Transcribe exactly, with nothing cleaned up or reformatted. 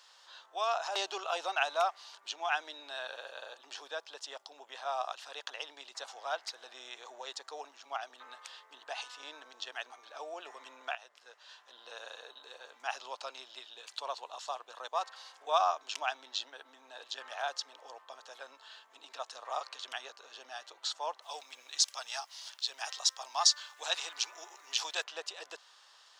وهذا يدل أيضا على مجموعة من المجهودات التي يقوم بها الفريق العلمي لتافوغالت الذي هو يتكون من مجموعة من من الباحثين من جامعة محمد الأول ومن معهد المعهد الوطني للتراث والآثار بالرباط ومجموعة من من الجامعات من أوروبا مثلا من إنجلترا كجمعية جامعة أكسفورد أو من إسبانيا جامعة لاس بالماس. وهذه المجهودات التي أدت